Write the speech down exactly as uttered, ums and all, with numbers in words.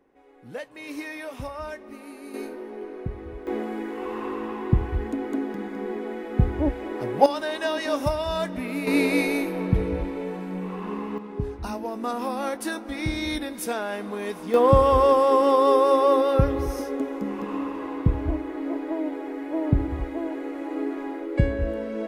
Let me hear your heartbeat. I wanna know your heartbeat. I want my heart to beat in time with yours.